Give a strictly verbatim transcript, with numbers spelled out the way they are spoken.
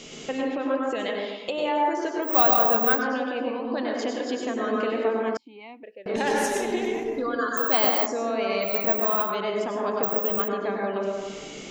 per l'informazione. E a questo proposito immagino che comunque nel centro ci siano anche le farmacie, perché le funziona spesso e potremmo avere, diciamo, qualche problematica con lo